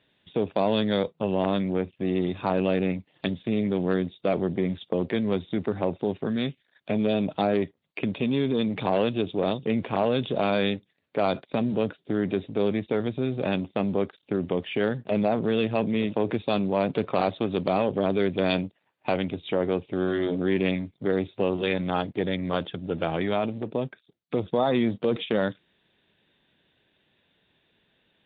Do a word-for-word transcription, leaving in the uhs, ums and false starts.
So following a, along with the highlighting and seeing the words that were being spoken was super helpful for me. And then I continued in college as well. In college, I got some books through Disability Services and some books through Bookshare. And that really helped me focus on what the class was about rather than having to struggle through reading very slowly and not getting much of the value out of the books. Before I used Bookshare,